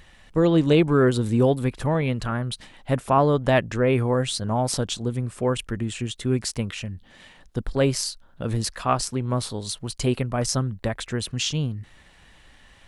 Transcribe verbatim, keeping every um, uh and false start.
Early laborers of the old Victorian times had followed that dray horse and all such living force producers to extinction. The place of his costly muscles was taken by some dexterous machine.